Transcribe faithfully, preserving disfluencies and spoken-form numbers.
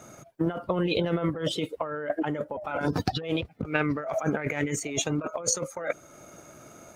not only in a membership or ano po, parang joining a member of an organization, but also for